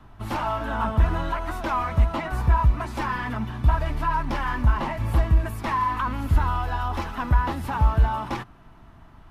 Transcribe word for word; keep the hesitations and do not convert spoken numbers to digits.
I'm feeling like a star, you can't stop my shine. I'm loving cloud nine, my head's in the sky. I'm solo, I'm riding solo.